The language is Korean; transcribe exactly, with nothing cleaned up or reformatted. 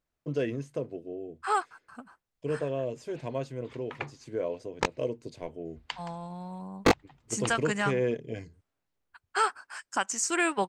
혼자 인스타 보고 그러다가 술 다 마시면 그러고 같이 집에 와서 그냥 따로 또 자고 어, 보통 진짜 그냥 그렇게 예. 같이 술을 먹